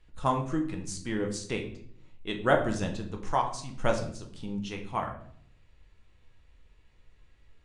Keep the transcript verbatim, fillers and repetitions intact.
Kongkruken's Spear of State. It represented the proxy presence of King Jekar.